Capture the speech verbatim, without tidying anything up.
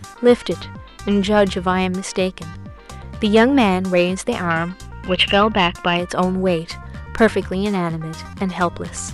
Lift it, and judge if I am mistaken." The young man raised the arm, which fell back by its own weight, perfectly inanimate and helpless.